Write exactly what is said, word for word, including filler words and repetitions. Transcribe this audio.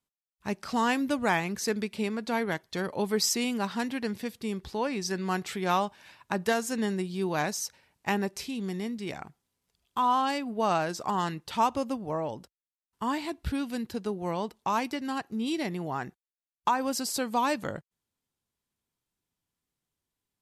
I climbed the ranks and became a director, overseeing one hundred fifty employees in Montreal, a dozen in the U S, and a team in India. I was on top of the world. I had proven to the world I did not need anyone. I was a survivor.